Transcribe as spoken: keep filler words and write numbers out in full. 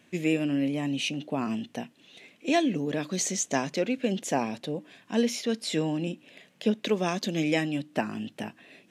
vivevano negli anni cinquanta. E allora quest'estate ho ripensato alle situazioni che ho trovato negli anni ottanta